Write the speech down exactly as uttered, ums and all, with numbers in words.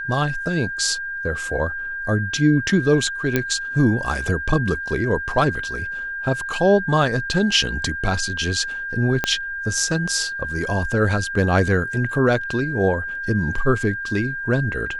My thanks, therefore, are due to those critics who, either publicly or privately, have called my attention to passages in which the sense of the author has been either incorrectly or imperfectly rendered.